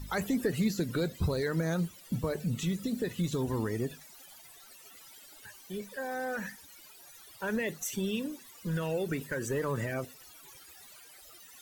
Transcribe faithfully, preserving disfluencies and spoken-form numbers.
I think that he's a good player, man. But do you think that he's overrated? Uh, on that team, no, because they don't have